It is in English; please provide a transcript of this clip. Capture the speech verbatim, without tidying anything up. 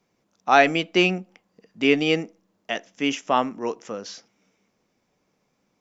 I am meeting Demian at Fish Farm Road first